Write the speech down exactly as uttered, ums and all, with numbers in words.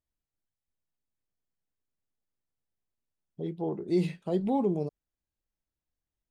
ハイボール。え、ハイボールもな、